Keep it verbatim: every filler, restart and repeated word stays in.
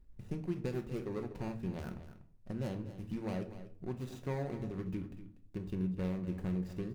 I think we'd better take a little coffee now, and then, if you like, we'll just stroll into the Redoute," continued Baron de Koningstein.